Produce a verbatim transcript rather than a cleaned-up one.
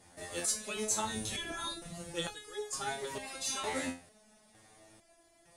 It's playtime came out. They had a great time with all the children.